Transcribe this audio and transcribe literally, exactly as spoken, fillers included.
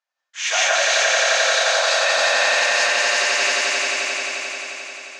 Scheiße.